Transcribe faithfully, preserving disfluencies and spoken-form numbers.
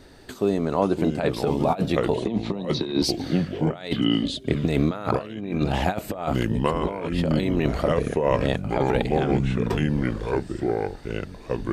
and all different types of logical inferences, right?